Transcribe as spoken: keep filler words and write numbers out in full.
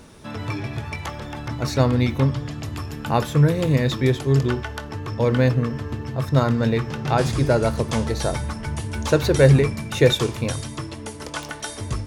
अस्सलाम वालेकुम। आप सुन रहे हैं एस बी एस उर्दू और मैं हूं अफनान मलिक आज की ताज़ा खबरों के साथ। सबसे पहले शह सुर्खियाँ।